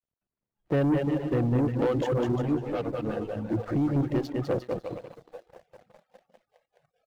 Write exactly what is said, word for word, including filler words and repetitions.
Then they moved on to a new plot of land, increasing distance as well.